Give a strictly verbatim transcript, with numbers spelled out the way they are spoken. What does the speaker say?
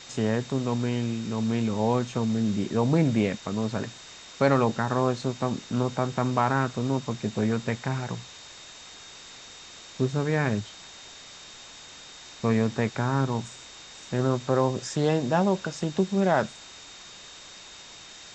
siete, un dos mil, dos mil ocho, dos mil diez, dos mil diez para no salir. Pero los carros esos tan- no están tan baratos, ¿no? Porque Toyota es caro. ¿Tú sabías eso? Toyota es caro. Pero, pero si en dado que si tú fueras